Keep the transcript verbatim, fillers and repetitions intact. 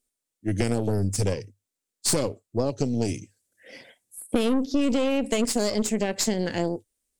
you're going to learn today. So welcome, Lee. Thank you, Dave. Thanks for the introduction. I